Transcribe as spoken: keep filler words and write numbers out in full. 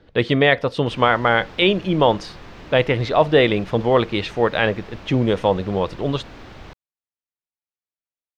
Dat je merkt dat soms maar, maar één iemand bij de technische afdeling verantwoordelijk is voor uiteindelijk het, het tunen van, ik noem maar wat, het onderste